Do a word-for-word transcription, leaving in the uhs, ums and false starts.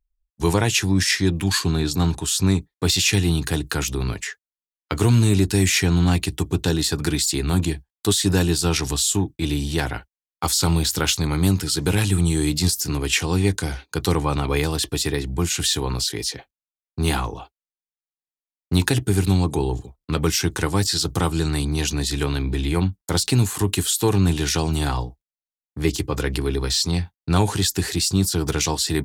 Выворачивающие душу наизнанку сны посещали Никаль каждую ночь. Огромные летающие анунаки то пытались отгрызть ей ноги, то съедали заживо Су или Яра, а в самые страшные моменты забирали у нее единственного человека, которого она боялась потерять больше всего на свете — Ниала. Никаль повернула голову. На большой кровати, заправленной нежно-зеленым бельем, раскинув руки в стороны, лежал Ниал. Веки подрагивали во сне, на охристых ресницах дрожал серебряный